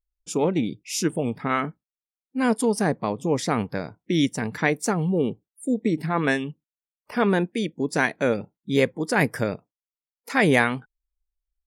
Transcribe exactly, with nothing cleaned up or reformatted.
所里侍奉他。那坐在宝座上的必展开帐幕，覆庇他们，他们必不再饿，也不再渴。太阳